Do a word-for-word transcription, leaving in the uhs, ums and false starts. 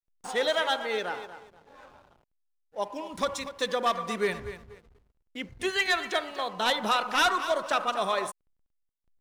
ছেলেরা না মেয়েরা? অকুণ্ঠ চিত্তে জবাব দিবেন। ইফতিজিং এর জন্য দায়ভার কার উপর চাপানো হয়?